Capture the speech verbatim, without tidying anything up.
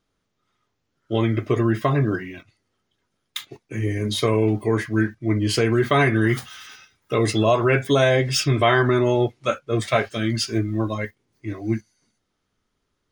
wanting to put a refinery in. And so, of course, re- when you say refinery, there was a lot of red flags, environmental, that, those type things. And we're like, you know, we